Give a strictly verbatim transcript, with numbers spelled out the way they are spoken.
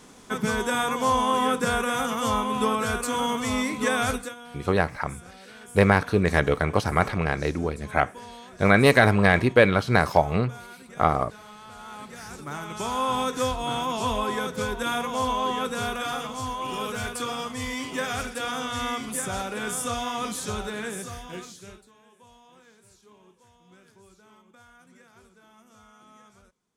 เขาอยากทำได้มากขึ้นในขณะเดียวกันก็สามารถทำงานได้ด้วยนะครับดังนั้นเนี่ยการทำงานที่เป็นลักษณะของเอ่อ